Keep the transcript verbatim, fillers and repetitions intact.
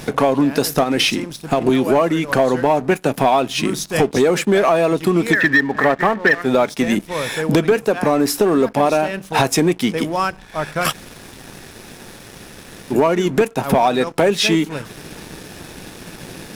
کارون ته ستانه شي. هغوی غواړي کاروبار بیرته فعال شي، خو په یو شمېر ایالتونو کې چې دیموکراتان په اقتدار کې دي د بیرته پرانیستلو لپاره هڅې نه کېږي. غواړي بیرته فعالیت پیل شي